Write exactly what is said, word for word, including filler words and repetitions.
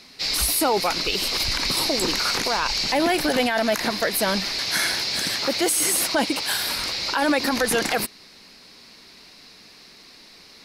So bumpy. Holy crap. I like living out of my comfort zone, but this is like out of my comfort zone every